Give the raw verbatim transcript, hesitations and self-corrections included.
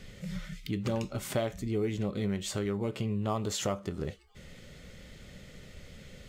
you don't affect the original image, so you're working non-destructively.